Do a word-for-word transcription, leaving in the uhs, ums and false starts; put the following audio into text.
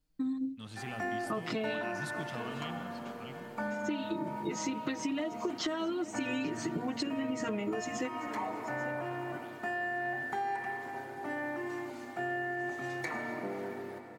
No sé si la has visto Ok, o la has escuchado al menos. Algo. sí, sí, pues sí la he escuchado, sí, sí, muchos de mis amigos sí se...